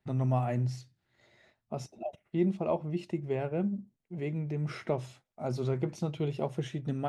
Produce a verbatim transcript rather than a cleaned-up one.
Dann Nummer eins. Was auf jeden Fall auch wichtig wäre, wegen dem Stoff. Also da gibt es natürlich auch verschiedene